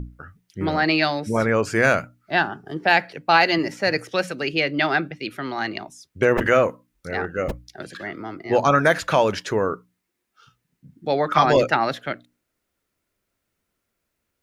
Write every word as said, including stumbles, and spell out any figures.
millennials. Know, millennials, yeah. Yeah. In fact, Biden said explicitly he had no empathy for millennials. There we go. There yeah. we go. That was a great moment. Yeah. Well, on our next college tour. Well, we're calling Kamala, it college.